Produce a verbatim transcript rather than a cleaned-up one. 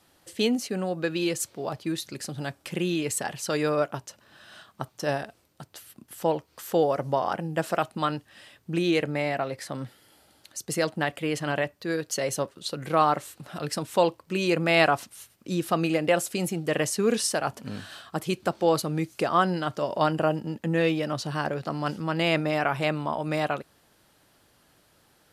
Det finns ju nog bevis på att just liksom såna kriser så gör att, att, att folk får barn. Därför att man blir mera liksom, speciellt när krisen har rätt ut sig så, så drar liksom folk blir mera i familjen. Dels finns inte resurser att, mm. att hitta på så mycket annat och, och andra nöjen och så här, utan man, man är mera hemma och mera